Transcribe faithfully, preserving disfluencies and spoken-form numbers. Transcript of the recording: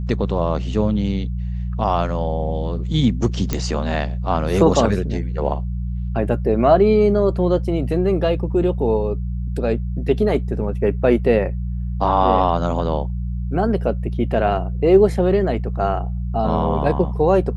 ってことは非常に、あの、いい武器ですよね。あの、英語を喋るっていう意味では。はい、だって周りの友達に全然外国旅行とかできないっていう友達がいっぱいいて、ああ、なるほど。なんでかって聞いたら、英語喋れないとか、あの、外国怖いとか